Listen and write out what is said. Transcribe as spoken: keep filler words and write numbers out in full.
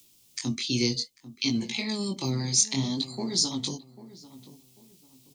competed in the parallel bars and horizontal